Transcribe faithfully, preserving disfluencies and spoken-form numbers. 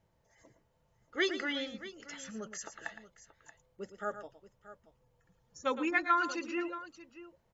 Green, green, green. It doesn't look so good with purple. So we are going to do